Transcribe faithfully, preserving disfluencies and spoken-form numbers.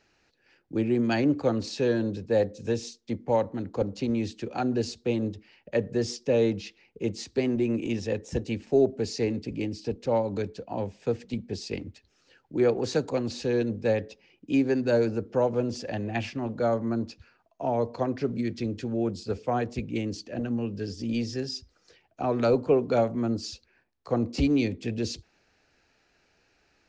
We remain concerned that this department continues to underspend. At this stage, its spending is at thirty-four percent against a target of fifty percent. We are also concerned that even though the province and national government are contributing towards the fight against animal diseases, our local governments continue to display